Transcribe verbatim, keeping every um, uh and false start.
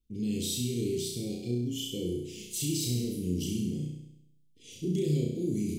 Dnes je rojstá Augustou, císařovnou Říma. Uběhlo pouhých